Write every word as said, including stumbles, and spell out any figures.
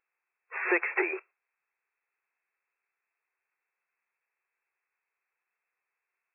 sixty,